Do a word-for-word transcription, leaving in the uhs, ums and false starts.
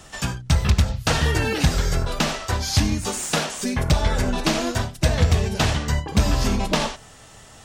She's a sexy